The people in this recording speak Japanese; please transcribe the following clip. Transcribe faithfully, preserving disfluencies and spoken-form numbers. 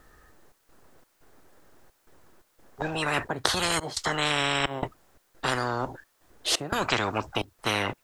海はやっぱり綺麗でしたね。あの、シュノーケルを持って行って、